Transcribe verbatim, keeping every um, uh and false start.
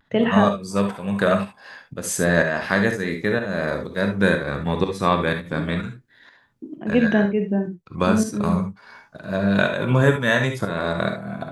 اه تلحق. بالظبط ممكن ألحق. بس آه، حاجة زي كده آه، بجد آه، موضوع صعب يعني فاهماني. جدا آه، جدا. بس اه م-م. آه، المهم يعني ف